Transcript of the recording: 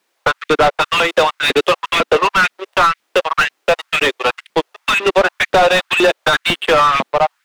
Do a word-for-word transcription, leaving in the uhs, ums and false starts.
data noi da un legător cu toată lumea, atunci suntem organizați nicio regulă. Deci, cu noi nu vor respecta regulile, că nici apărat